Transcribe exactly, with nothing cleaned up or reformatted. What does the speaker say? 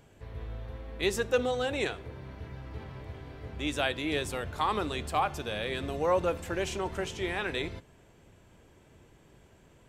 Is it the millennium? These ideas are commonly taught today in the world of traditional Christianity.